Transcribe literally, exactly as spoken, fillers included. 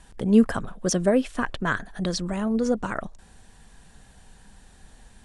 The newcomer was a very fat man and as round as a barrel.